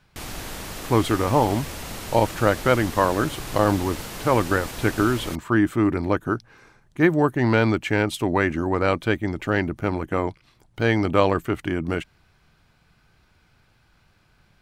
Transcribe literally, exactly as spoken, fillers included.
Closer to home, off-track betting parlors, armed with telegraph tickers and free food and liquor, gave working men the chance to wager without taking the train to Pimlico, paying the one dollar fifty admission.